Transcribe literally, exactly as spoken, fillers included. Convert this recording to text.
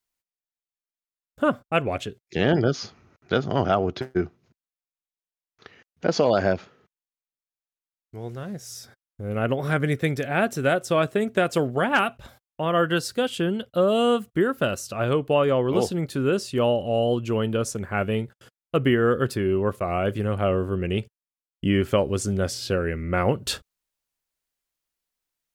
Huh, I'd watch it. Yeah, that's, that's, oh, I would too. That's all I have. Well, nice. And I don't have anything to add to that, so I think that's a wrap on our discussion of Beerfest. I hope while y'all were oh. listening to this, y'all all joined us in having a beer or two or five, you know, however many you felt was the necessary amount.